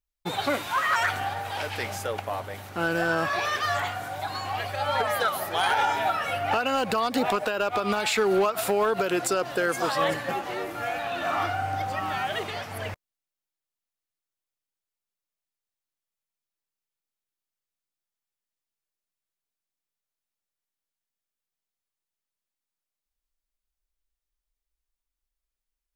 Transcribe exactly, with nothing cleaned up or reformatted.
That thing's so popping. I know. Where's that flag? I don't know, Dante put that up. I'm not sure what for, but it's up there for some.